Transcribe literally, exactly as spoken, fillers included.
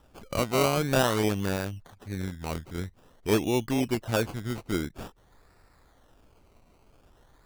If I marry a man, continued Marjorie, it will be because of his boots.